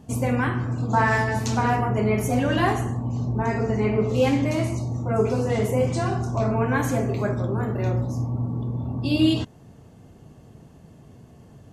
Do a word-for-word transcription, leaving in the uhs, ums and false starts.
sistema van, van a contener células, van a contener nutrientes, productos de desecho, hormonas y anticuerpos, ¿no? Entre otros. Y